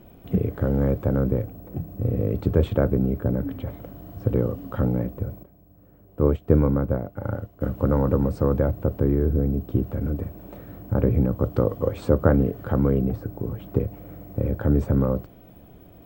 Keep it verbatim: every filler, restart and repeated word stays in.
えー、考えたので、えー、一度調べに行かなくちゃと、それを考えておった。どうしてもまだこの頃もそうであったというふうに聞いたので、ある日のことを密かにカムイに宿をして、えー、神様を